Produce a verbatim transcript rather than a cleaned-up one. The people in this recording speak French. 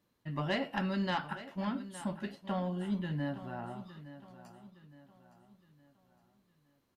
Bray amena à point son petit Henri de Navarre.